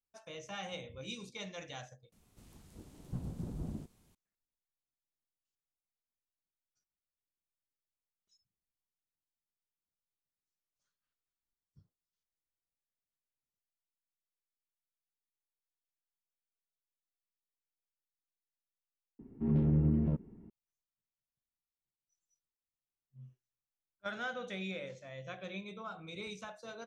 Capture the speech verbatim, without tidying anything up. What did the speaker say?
पैसा है वही उसके अंदर जा सके। करना तो चाहिए ऐसा, ऐसा करेंगे तो मेरे हिसाब से अगर